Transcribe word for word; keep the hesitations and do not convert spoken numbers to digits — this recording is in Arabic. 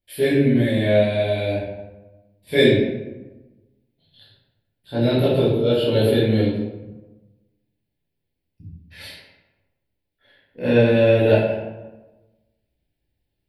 فيلم آه، فيلم. خلينا نكتر الكلام شوية. فيلم يلا. آه لا.